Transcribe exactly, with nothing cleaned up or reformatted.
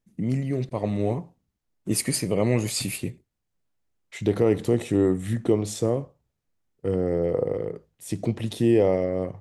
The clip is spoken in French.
millions par mois, est-ce que c'est vraiment justifié? Je suis d'accord avec toi que vu comme ça, euh, c'est compliqué